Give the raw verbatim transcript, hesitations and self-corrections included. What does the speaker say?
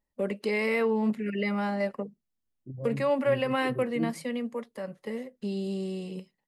¿Por qué hubo un problema de, co- ¿por qué hubo un problema de coordinación importante? Y